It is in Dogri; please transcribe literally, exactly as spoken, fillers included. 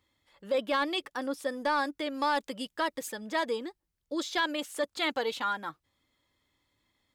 वैज्ञानिक अनुसंधान ते म्हारत गी घट्ट समझा दे न, उस शा में सच्चैं परेशान आं।